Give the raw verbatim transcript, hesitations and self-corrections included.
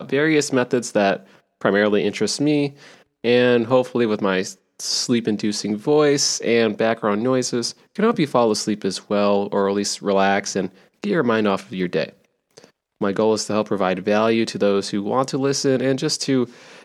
various methods that primarily interest me, and hopefully with my sleep-inducing voice and background noises can help you fall asleep as well, or at least relax and get your mind off of your day. My goal is to help provide value to those who want to listen and just to